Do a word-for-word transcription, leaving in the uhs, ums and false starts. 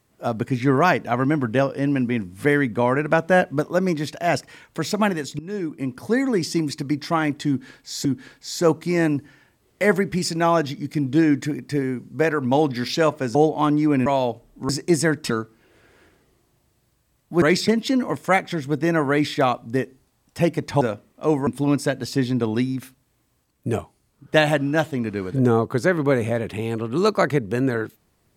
uh, because you're right. I remember Dale Inman being very guarded about that. But let me just ask, for somebody that's new and clearly seems to be trying to so- soak in every piece of knowledge that you can do to, to better mold yourself as all on you and all, is, is there t- with race tension or fractures within a race shop that take a toll to over influence that decision to leave? No. That had nothing to do with it? No, because everybody had it handled. It looked like it had been there